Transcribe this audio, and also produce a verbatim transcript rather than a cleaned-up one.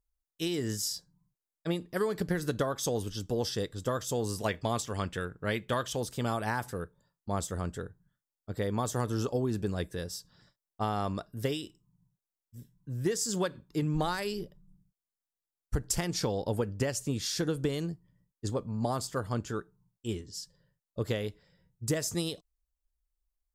is, I mean, everyone compares it to Dark Souls, which is bullshit because Dark Souls is like Monster Hunter, right? Dark Souls came out after Monster Hunter. Okay, Monster Hunter has always been like this. Um, they, this is what, in my potential of what Destiny should have been, is what Monster Hunter is. Okay, Destiny